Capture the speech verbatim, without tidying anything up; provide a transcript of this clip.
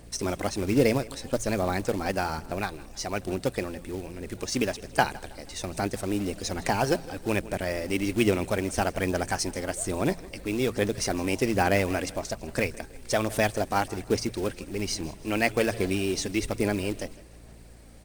settimana prossima vi diremo, e questa situazione va avanti ormai da, da un anno. Siamo al punto che non è, più, non è più possibile aspettare, perché ci sono tante famiglie che sono a casa, alcune per eh, dei disguidi devono ancora iniziare a prendere la cassa integrazione, e quindi io credo che sia il momento di dare una risposta concreta. C'è un'offerta da parte di questi turchi, benissimo, non è quella che li soddisfa pienamente,